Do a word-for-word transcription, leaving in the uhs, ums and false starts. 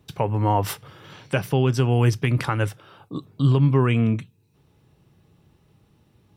problem of their forwards have always been kind of lumbering